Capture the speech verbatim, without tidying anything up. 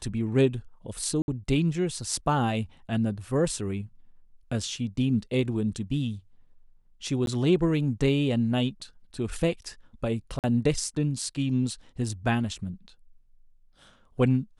to be rid of so dangerous a spy and adversary as she deemed Edwin to be, she was labouring day and night to effect by clandestine schemes his banishment. When